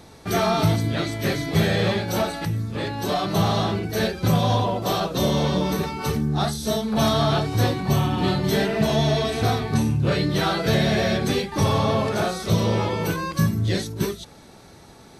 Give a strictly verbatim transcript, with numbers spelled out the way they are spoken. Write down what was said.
Las que sueñas de tu amante trovador, asomate, niña hermosa, dueña de mi corazón, y escucha.